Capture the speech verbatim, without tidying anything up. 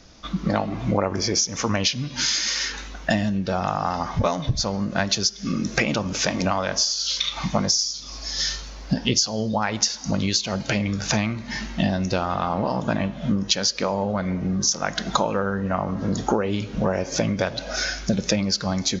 you know, whatever this is, information. And uh, well, so I just paint on the thing, you know, that's when it's it's all white when you start painting the thing, and uh, well, then I just go and select a color, you know, gray, where I think that that the thing is going to